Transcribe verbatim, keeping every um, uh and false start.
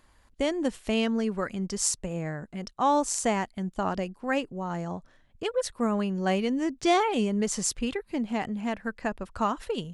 Then the family were in despair, and all sat and thought a great while. It was growing late in the day, and Missus Peterkin hadn't had her cup of coffee.